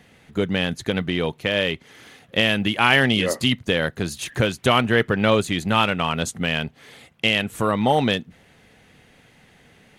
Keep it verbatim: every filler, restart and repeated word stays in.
Goodman's going to be okay. And the irony yeah. is deep there because because Don Draper knows he's not an honest man. And for a moment,